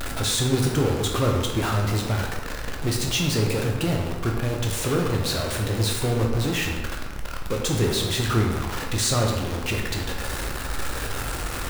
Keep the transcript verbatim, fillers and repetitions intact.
As soon as the door was closed behind his back, Mister Cheesacre again prepared to throw himself into his former position, but to this Missus Greenow decidedly objected.